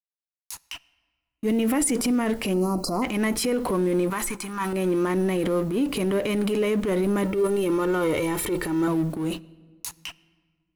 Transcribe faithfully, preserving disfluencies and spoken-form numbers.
University mar Kenyatta en achiel kuom university mang'eny man Nairobi kendo en gi library maduong'ie moloyo e Afrika ma Ugwe.